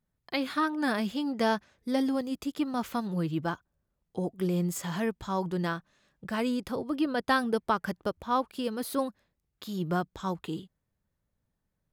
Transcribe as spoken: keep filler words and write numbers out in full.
ꯑꯩꯍꯥꯛꯅ ꯑꯍꯤꯡꯗ ꯂꯂꯣꯟ ꯏꯇꯤꯛꯀꯤ ꯃꯐꯝ ꯑꯣꯏꯔꯤꯕ ꯑꯣꯛꯂꯦꯟꯗ ꯁꯍꯔ ꯐꯥꯎꯗꯨꯅ ꯒꯥꯔꯤ ꯊꯧꯕꯒꯤ ꯃꯇꯥꯡꯗ ꯄꯥꯈꯠꯄ ꯐꯥꯎꯈꯤ ꯑꯃꯁꯨꯡ ꯀꯤꯕ ꯐꯥꯎꯈꯤ ꯫